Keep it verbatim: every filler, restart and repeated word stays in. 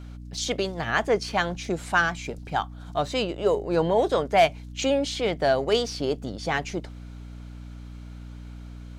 士兵拿着枪去发选票哦，所以有有某种在军事的威胁底下去